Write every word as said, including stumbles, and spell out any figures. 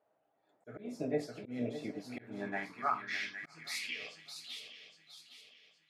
The reason this community was given the name Rush is obscure.